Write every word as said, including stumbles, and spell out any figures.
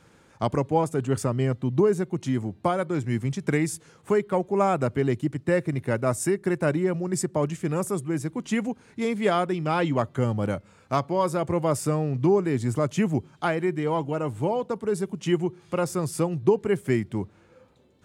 A proposta de orçamento do Executivo para dois mil e vinte e três foi calculada pela equipe técnica da Secretaria Municipal de Finanças do Executivo e enviada em maio à Câmara. Após a aprovação do Legislativo, a L D O agora volta para o Executivo para a sanção do prefeito.